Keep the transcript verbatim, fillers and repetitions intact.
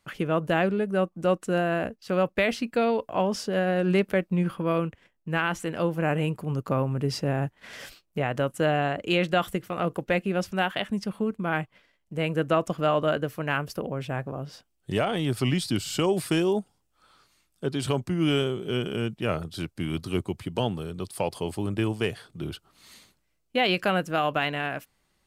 mag je wel duidelijk dat, dat uh, zowel Persico als uh, Lippert nu gewoon naast en over haar heen konden komen. Dus uh, ja, dat uh, eerst dacht ik van, oh, Kopecky was vandaag echt niet zo goed. Maar ik denk dat dat toch wel de, de voornaamste oorzaak was. Ja, en je verliest dus zoveel. Het is gewoon pure, uh, uh, ja, het is pure druk op je banden. Dat valt gewoon voor een deel weg. Dus. Ja, je kan het wel bijna